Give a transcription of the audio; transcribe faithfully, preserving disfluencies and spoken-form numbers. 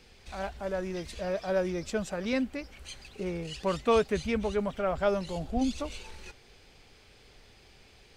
a, a, la, direc a, a la dirección saliente eh, por todo este tiempo que hemos trabajado en conjunto.